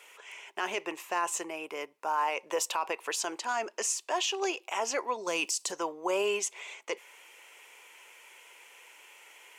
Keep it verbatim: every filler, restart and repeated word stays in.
Now, I have been fascinated by this topic for some time, especially as it relates to the ways that